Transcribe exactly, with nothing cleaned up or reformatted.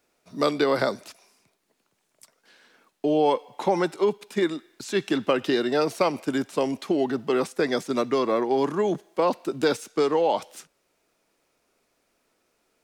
Men det har hänt. Och kommit upp till cykelparkeringen samtidigt som tåget börjar stänga sina dörrar och ropat desperat.